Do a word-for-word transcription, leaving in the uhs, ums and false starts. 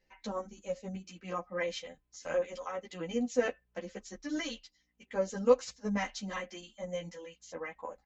on the F M E D B operation. So it'll either do an insert, but if it's a delete, it goes and looks for the matching I D and then deletes the record.